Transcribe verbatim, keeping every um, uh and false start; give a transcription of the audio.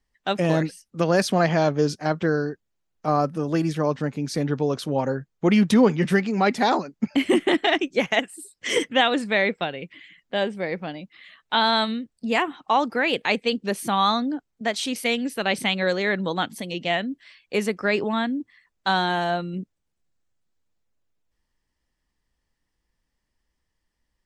Of and course. The last one I have is after uh, the ladies are all drinking Sandra Bullock's water. What are you doing? You're drinking my talent. Yes, that was very funny. That was very funny. Um, yeah, all great. I think the song that she sings that I sang earlier and will not sing again is a great one. Um,